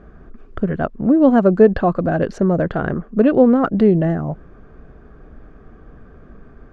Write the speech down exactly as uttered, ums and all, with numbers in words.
put it up. We will have a good talk about it some other time, but it will not do now.